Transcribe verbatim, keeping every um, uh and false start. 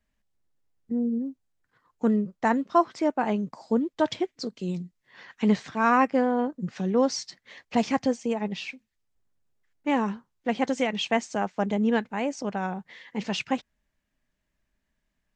Mhm. Und dann braucht sie aber einen Grund, dorthin zu gehen. Eine Frage, ein Verlust. Vielleicht hatte sie eine, Sch ja, vielleicht hatte sie eine Schwester, von der niemand weiß oder ein Versprechen.